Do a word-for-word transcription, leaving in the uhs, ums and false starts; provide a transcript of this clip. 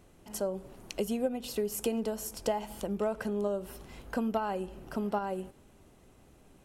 As you rummage through skin dust, death and broken love, come by, come by.